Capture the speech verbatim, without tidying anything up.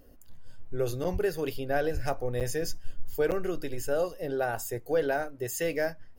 Los nombres originales japoneses fueron reutilizados en la secuela de Sega,